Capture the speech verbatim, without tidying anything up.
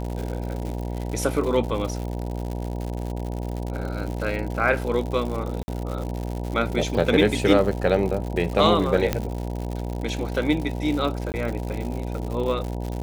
يسافر اوروبا مثلا. انت انت عارف اوروبا ما, ما مش مهتمين بالدين بقى بالكلام ده، بيهتموا آه بالبني ادم، مش مهتمين بالدين اكتر يعني، فاهمني؟ فاللي هو